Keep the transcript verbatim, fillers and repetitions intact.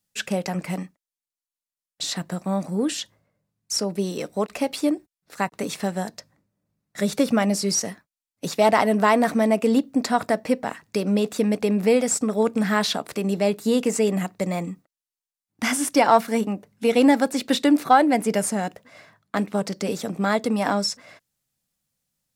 keltern können. Chaperon Rouge? So wie Rotkäppchen? Fragte ich verwirrt. Richtig, meine Süße. Ich werde einen Wein nach meiner geliebten Tochter Pippa, dem Mädchen mit dem wildesten roten Haarschopf, den die Welt je gesehen hat, benennen. Das ist ja aufregend. Verena wird sich bestimmt freuen, wenn sie das hört, antwortete ich und malte mir aus,